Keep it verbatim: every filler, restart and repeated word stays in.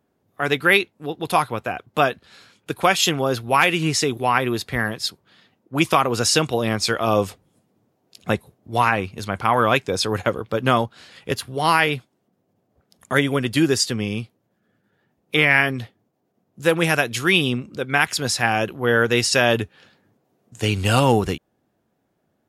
Are they great? We'll, we'll talk about that. But the question was, why did he say why to his parents? We thought it was a simple answer of like, why is my power like this or whatever? But no, it's why are you going to do this to me? And then we had that dream that Maximus had where they said, they know that